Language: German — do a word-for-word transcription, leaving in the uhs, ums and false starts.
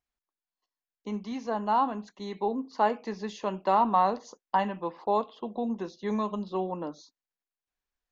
In dieser Namensgebung zeigte sich schon damals eine Bevorzugung des jüngeren Sohnes.